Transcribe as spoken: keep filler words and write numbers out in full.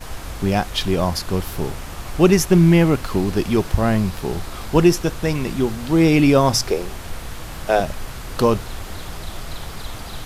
we actually ask God for? What is the miracle that you're praying for? What is the thing that you're really asking uh, God